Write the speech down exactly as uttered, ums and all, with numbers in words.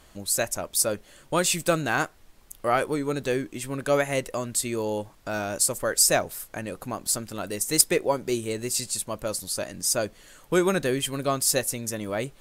more setup. So once you've done that, right, what you want to do is you want to go ahead onto your uh, software itself, and it'll come up with something like this. This bit won't be here. This is just my personal settings. So what you want to do is you want to go into settings anyway.